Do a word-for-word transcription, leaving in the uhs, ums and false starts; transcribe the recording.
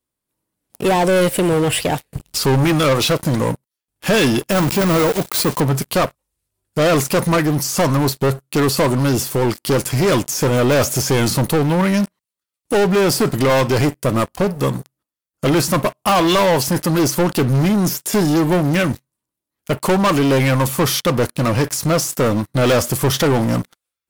Ja, det är förmodligen norska. Så min översättning då. Hej, äntligen har jag också kommit ikapp. Jag har älskat Margit Sandemos böcker och Sagan om Isfolket helt sedan jag läste serien som tonåringen. Och blev superglad jag hittade den här podden. Jag lyssnar på alla avsnitt om Isfolket minst tio gånger. Jag kom aldrig längre än de första böckerna av Häxmästaren när jag läste första gången.